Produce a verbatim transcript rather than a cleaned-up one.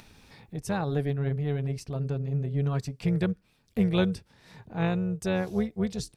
It's our living room here in East London in the United Kingdom, England, and uh, we, we just